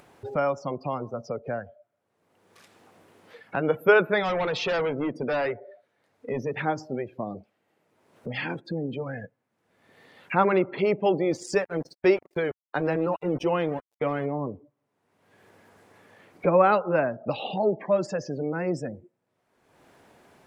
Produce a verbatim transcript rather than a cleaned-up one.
fail sometimes, that's okay. And the third thing I want to share with you today is it has to be fun. We have to enjoy it. How many people do you sit and speak to and they're not enjoying what's going on? Go out there. The whole process is amazing.